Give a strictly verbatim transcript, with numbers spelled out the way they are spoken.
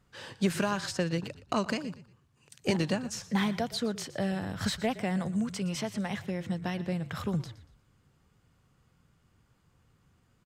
Je vraag stellen, denk ik, oké, okay, inderdaad. Nou, dat soort uh, gesprekken en ontmoetingen zetten me echt weer met beide benen op de grond.